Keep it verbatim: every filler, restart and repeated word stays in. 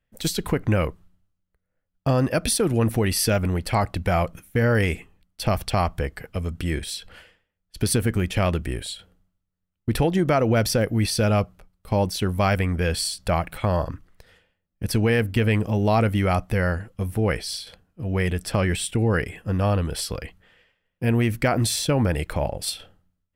Just a quick note. On episode one forty-seven, we talked about the very tough topic of abuse, specifically child abuse. We told you about a website we set up called surviving this dot com. It's a way of giving a lot of you out there a voice, a way to tell your story anonymously. And we've gotten so many calls.